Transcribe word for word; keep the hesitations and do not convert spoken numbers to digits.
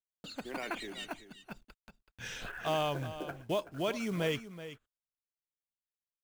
You're not shooting. Um, what what do you make